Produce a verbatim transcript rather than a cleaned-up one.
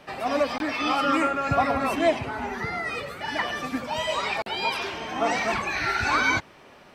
لا لا لا شريف شريف شريف